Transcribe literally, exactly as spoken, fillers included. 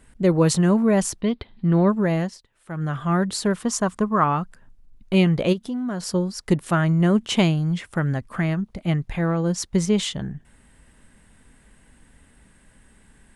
There was no respite nor rest from the hard surface of the rock, and aching muscles could find no change from the cramped and perilous position.